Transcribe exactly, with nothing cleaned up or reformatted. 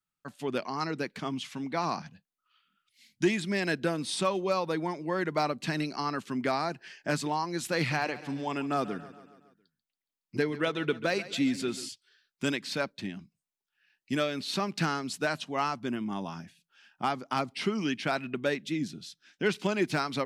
for the honor that comes from God. These men had done so well, they weren't worried about obtaining honor from God as long as they had it from one another. They would rather debate Jesus than accept him. You know, and sometimes that's where I've been in my life. I've, I've truly tried to debate Jesus. There's plenty of times I've